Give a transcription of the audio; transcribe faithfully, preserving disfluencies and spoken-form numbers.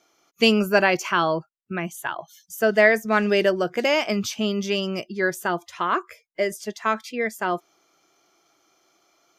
things that I tell myself. So there's one way to look at it, and changing your self-talk is to talk to yourself